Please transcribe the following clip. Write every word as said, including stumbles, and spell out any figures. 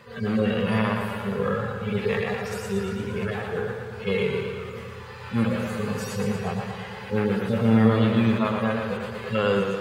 and then an app for me to get access to the vector K. You know, that's the same time. There's nothing I really do about that because